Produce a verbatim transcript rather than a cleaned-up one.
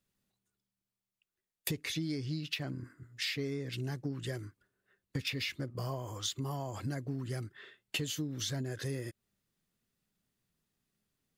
فکری هیچم شعر نگویم، به چشم باز ماه نگویم که زو زنقه